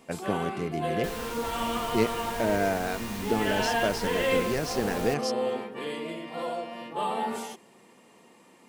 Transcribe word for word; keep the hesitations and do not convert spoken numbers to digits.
Qui ont été éliminés. Et euh, dans l'espace Anatolia, c'est l'inverse.